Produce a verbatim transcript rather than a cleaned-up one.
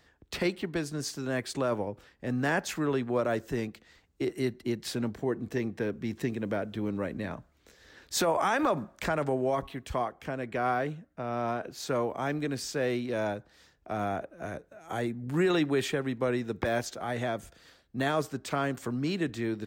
take your business to the next level. And that's really what I think it, it, it's an important thing to be thinking about doing right now. So I'm a kind of a walk your talk kind of guy. Uh, so I'm going to say uh, uh, uh, I really wish everybody the best. I have now's the time for me to do the